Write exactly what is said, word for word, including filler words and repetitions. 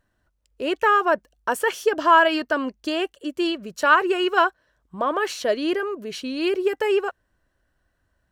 एतावत् असह्यभारयुतं केक् इति विचार्यैव मम शरीरं विशीर्यत इव।